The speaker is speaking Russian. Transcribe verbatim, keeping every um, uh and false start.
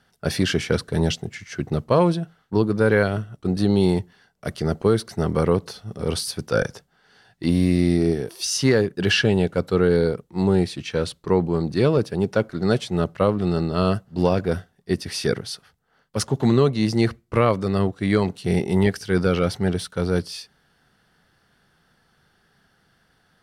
Афиша сейчас, конечно, чуть-чуть на паузе благодаря пандемии, а Кинопоиск, наоборот, расцветает. И все решения, которые мы сейчас пробуем делать, они так или иначе направлены на благо этих сервисов. Поскольку многие из них, правда, наукоемкие, и некоторые даже, осмелюсь сказать,